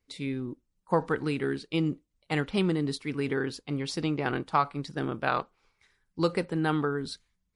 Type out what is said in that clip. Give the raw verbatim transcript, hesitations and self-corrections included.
to corporate leaders, in entertainment industry leaders, and you're sitting down and talking to them about, look at the numbers,